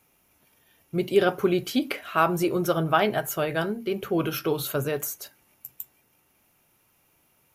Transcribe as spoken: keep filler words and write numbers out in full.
Mit ihrer Politik haben sie unseren Weinerzeugern den Todesstoß versetzt.